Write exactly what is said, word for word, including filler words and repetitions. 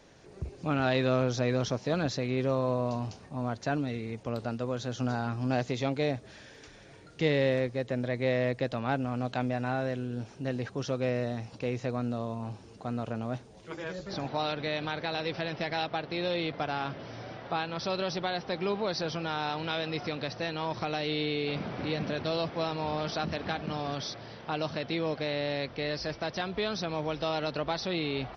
Bueno, hay dos, hay dos opciones, seguir o, o marcharme, y por lo tanto pues es una, una decisión que, que, que tendré que, que tomar. No, no cambia nada del, del discurso que, que hice cuando, cuando renové. Gracias. Es un jugador que marca la diferencia cada partido, y para, para nosotros y para este club pues es una, una bendición que esté, ¿no? Ojalá y, y entre todos podamos acercarnos al objetivo que, que es esta Champions. Hemos vuelto a dar otro paso y